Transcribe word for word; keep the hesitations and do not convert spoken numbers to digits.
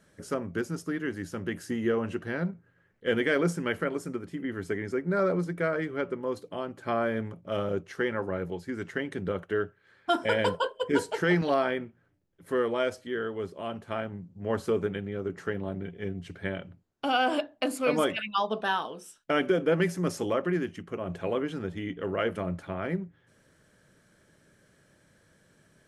some business leader? Is he some big C E O in Japan? And the guy listened, my friend listened to the T V for a second. He's like, no, that was the guy who had the most on-time uh, train arrivals. He's a train conductor, and his train line for last year was on time more so than any other train line in, in Japan. Uh, and so I'm he's like, getting all the bows. Uh, that, that makes him a celebrity that you put on television, that he arrived on time.